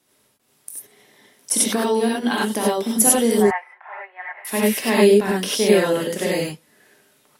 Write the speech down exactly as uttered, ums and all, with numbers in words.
Trigolion ardal Pontarddulais, ffaith cau banc lleol ar y dre.